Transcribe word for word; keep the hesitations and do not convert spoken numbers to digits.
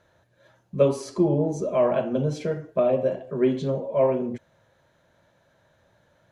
Those schools are administered by the Regional Oregon